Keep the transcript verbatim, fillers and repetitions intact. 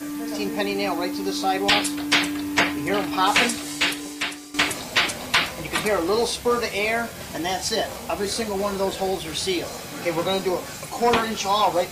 fifteen penny nail right to the sidewall. You hear them popping. And you can hear a little spurt of air, and that's it. Every single one of those holes are sealed. Okay, we're going to do a quarter inch awl right